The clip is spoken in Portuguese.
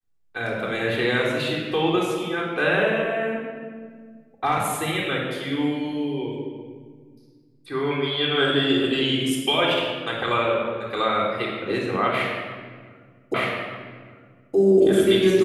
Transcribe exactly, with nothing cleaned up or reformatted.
É, também cheguei a assistir todo assim até a cena que o que o menino ele, ele explode naquela naquela represa, eu acho, O, que o ele tem que filho